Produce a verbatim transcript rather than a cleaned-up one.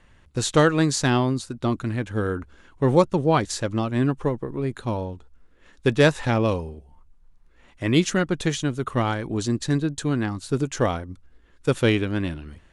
The startling sounds that Duncan had heard were what the whites have not inappropriately called the death hallo, and each repetition of the cry was intended to announce to the tribe the fate of an enemy.